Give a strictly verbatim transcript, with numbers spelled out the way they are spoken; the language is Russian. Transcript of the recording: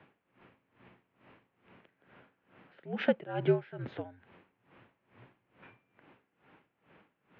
слушать радио шансон